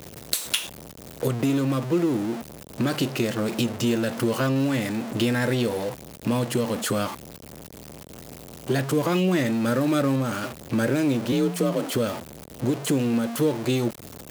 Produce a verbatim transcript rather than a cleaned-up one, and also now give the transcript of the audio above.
Odilo ma blue ma kiketo i dye latuke angwen gin aryo ma ocwak ocwak. Latuke angwen ma rom aroma ma rangigi ocwak ocwak gucung ma twokgi